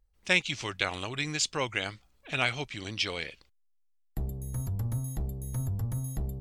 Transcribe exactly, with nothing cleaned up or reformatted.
Thank you for downloading this program, and I hope you enjoy it.